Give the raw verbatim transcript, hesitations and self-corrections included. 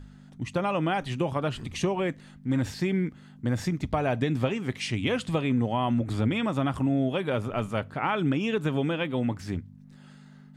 הוא השתנה לא מעט, יש דור חדש של תקשורת, מנסים, מנסים טיפה לעדן דברים, וכשיש דברים נורא מוגזמים, אז אנחנו, רגע, אז, אז הקהל מאיר את זה ואומר, רגע, הוא מגזים.